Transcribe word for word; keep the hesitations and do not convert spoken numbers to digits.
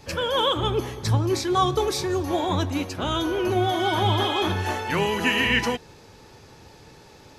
城城市劳动是我的承诺，有一种。